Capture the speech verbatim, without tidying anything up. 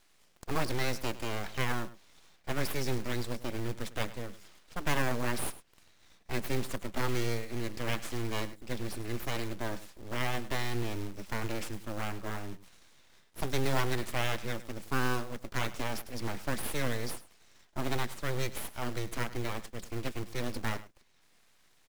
I'm always amazed at uh, how every season brings with it a new perspective, for better or worse, and it seems to propel me in a direction that gives me some insight into both where I've been and the foundation for where I'm going. Something new I'm going to try out here for the fall with the podcast is my first series. Over the next three weeks, I'll be talking to experts from different fields about